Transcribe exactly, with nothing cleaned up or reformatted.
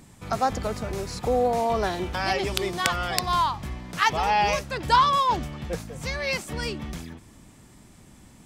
I'm about to go to a new school and... Ah, you'll be not fine. Pull off. I Bye. don't want the dog! Seriously!